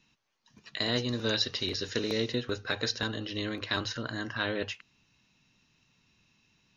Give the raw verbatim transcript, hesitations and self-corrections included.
Air University is affiliated with Pakistan Engineering Council and Higher Education.